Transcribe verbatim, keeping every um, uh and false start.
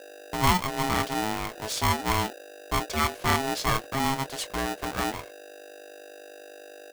Light on the mountain was so bright that Tad found himself beneath a scroll from under.